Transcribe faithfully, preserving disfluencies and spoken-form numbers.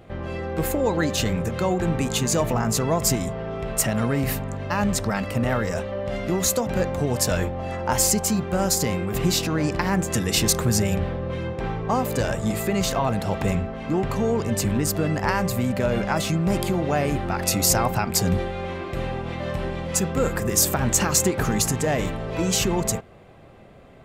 before reaching the golden beaches of Lanzarote, Tenerife and Gran Canaria. You'll stop at Porto, a city bursting with history and delicious cuisine. After you've finished island hopping, you'll call into Lisbon and Vigo as you make your way back to Southampton. To book this fantastic cruise today, be sure to